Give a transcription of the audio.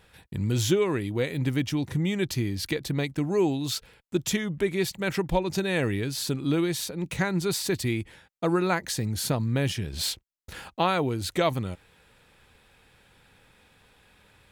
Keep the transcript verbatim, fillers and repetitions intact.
In Missouri, where individual communities get to make the rules, the two biggest metropolitan areas, Saint Louis and Kansas City, are relaxing some measures. Iowa's governor